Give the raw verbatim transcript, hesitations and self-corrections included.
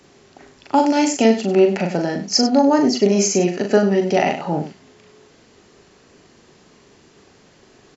online scams remain prevalent so no one is really safe even when they are at home